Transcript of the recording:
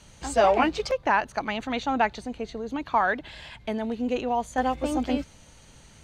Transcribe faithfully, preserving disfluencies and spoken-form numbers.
Okay. So why don't you take that? It's got my information on the back just in case you lose my card. And then we can get you all set up with Thank something. You.